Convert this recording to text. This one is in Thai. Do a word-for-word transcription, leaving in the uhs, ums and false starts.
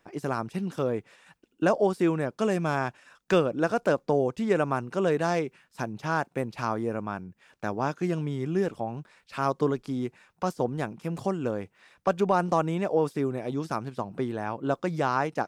อิสลามเช่นเคยแล้วโอซิลเนี่ยก็เลยมาเกิดแล้วก็เติบโตที่เยอรมันก็เลยได้สัญชาติเป็นชาวเยอรมันแต่ว่าก็ยังมีเลือดของชาวตุรกีผสมอย่างเข้มข้นเลยปัจจุบันตอนนี้เนี่ยโอซิลเนี่ยอายุสามสิบสองปีแล้วแล้วก็ย้ายจาก